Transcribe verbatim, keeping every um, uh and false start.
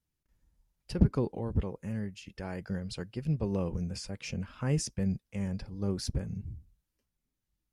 Typical orbital energy diagrams are given below in the section high spin and low spin.